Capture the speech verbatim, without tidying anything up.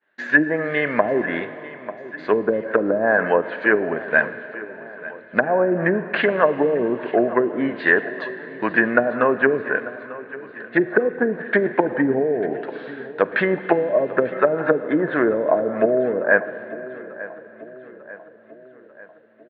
exceedingly mighty, so that the land was filled with them. Now a new king arose over Egypt, who did not know Joseph. He said to his people, "Behold, the people of the sons of Israel are more and